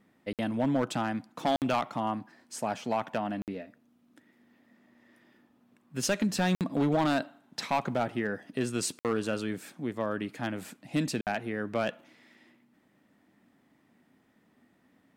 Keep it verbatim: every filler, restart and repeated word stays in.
Again, one more time, calm.com slash LockedOnNBA. The second team we want to talk about here is the Spurs, as we've we've already kind of hinted at here, but